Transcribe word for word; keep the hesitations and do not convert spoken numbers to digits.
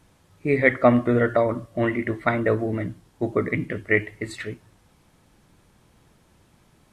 He had come to the town only to find a woman who could interpret history.